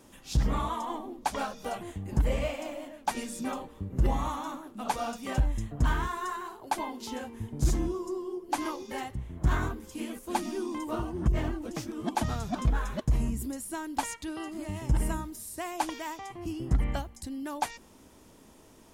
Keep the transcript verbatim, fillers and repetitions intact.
Strong brother, and there is no one above you. I want you to know that I'm here for you, forever true. Uh-huh. He's misunderstood. Yeah. Some say that he's up to no